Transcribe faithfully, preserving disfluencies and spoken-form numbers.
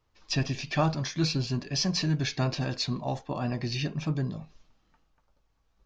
Zertifikat und Schlüssel sind essenzielle Bestandteile zum Aufbau einer gesicherten Verbindung.